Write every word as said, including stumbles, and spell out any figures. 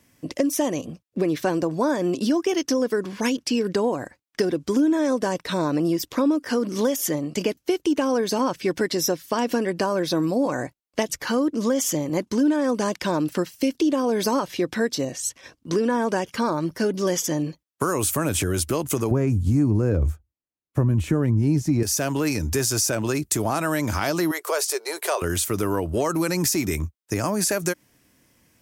And setting. When you find the one, you'll get it delivered right to your door. Go to Blue Nile dot com and use promo code LISTEN to get fifty dollars off your purchase of five hundred dollars or more. That's code LISTEN at Blue Nile dot com for fifty dollars off your purchase. Blue Nile dot com, code LISTEN. Burrow's furniture is built for the way you live. From ensuring easy assembly and disassembly to honoring highly requested new colors for their award-winning seating, they always have their...